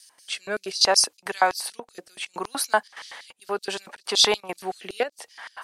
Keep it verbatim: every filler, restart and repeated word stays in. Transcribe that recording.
Очень многие сейчас играют с рук, это очень грустно. И вот уже на протяжении двух лет